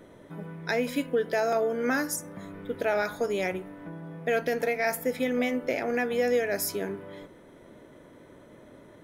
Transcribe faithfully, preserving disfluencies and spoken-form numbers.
ha dificultado aún más tu trabajo diario, pero te entregaste fielmente a una vida de oración.